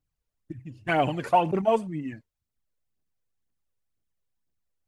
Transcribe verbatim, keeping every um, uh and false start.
Ya onu kaldırmaz mı iyi?